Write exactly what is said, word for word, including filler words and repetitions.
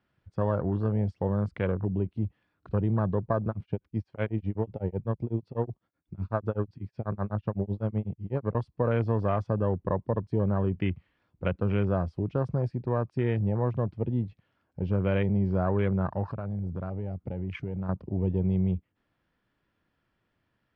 celé územie Slovenskej republiky, ktorý má dopad na všetky sféry života jednotlivcov, nachádzajúcich sa na našom území, je v rozpore so zásadou proporcionality, pretože za súčasnej situácie nemožno tvrdiť, že verejný záujem na ochrane zdravia prevyšuje nad uvedenými